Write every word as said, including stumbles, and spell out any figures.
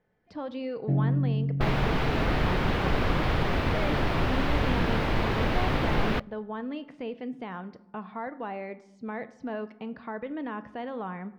Told you one link, but the One Leak Safe and Sound, a hardwired smart smoke and carbon monoxide alarm